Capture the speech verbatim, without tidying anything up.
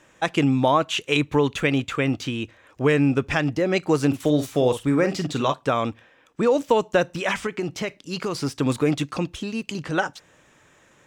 Back in March, April twenty twenty, when the pandemic was in full force, we went into lockdown. We all thought that the African tech ecosystem was going to completely collapse.